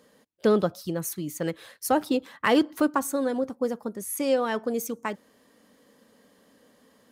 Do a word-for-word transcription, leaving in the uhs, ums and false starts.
estando aqui na Suíça, né. Só que aí foi passando, aí muita coisa aconteceu, aí eu conheci o pai